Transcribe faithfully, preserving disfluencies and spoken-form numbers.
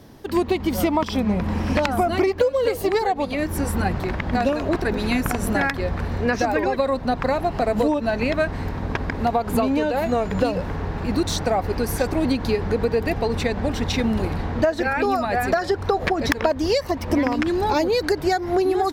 Вот эти все машины. Да. Знаки, придумали себе работу. Меняются знаки. Каждое да. утро меняются знаки. Да. Да. Поворот направо, поворот вот. налево, на вокзал меняют туда. Знак, да. Идут штрафы. То есть сотрудники ГИБДД получают больше, чем мы. Даже, кто, даже кто хочет Это... подъехать к нам, они, они говорят, я, мы не можем